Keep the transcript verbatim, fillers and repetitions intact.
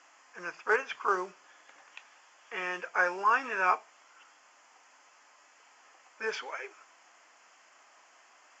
and a threaded screw, and I line it up this way.